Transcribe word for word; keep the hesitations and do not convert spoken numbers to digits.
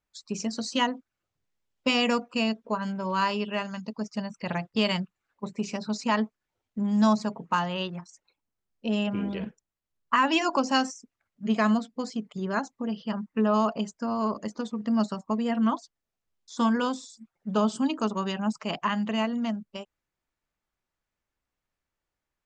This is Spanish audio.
justicia social, pero que cuando hay realmente cuestiones que requieren justicia social, no se ocupa de ellas. Mm, Em, ya. Ha habido cosas, digamos, positivas, por ejemplo, esto, estos últimos dos gobiernos son los dos únicos gobiernos que han realmente